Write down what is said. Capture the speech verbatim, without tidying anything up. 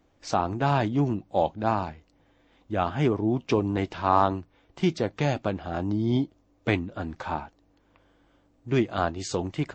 สางได้ยุ่งออกได้อย่าให้รู้จนในทางที่จะแก้ปัญหานี้เป็นอันขาดด้วยอานิสงส์ที่